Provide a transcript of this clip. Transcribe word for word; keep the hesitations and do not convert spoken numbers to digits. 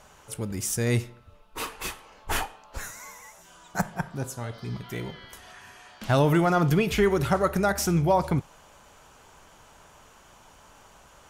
That's what they say. That's how I clean my table. Hello everyone, I'm Dmitry with Hardrock Canucks and welcome.